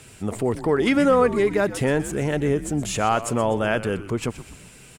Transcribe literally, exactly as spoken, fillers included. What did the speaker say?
in the fourth quarter. Even though it got tense, they had to hit some shots and all that to push a